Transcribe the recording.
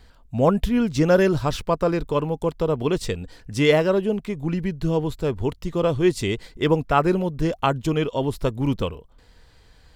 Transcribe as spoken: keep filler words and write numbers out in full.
Montreal general হাসপাতালের কর্মকর্তারা বলেছেন যে এগারো জনকে গুলিবিদ্ধ অবস্থায় ভর্তি করা হয়েছে এবং তাদের মধ্যে আট জনের অবস্থা গুরুতর।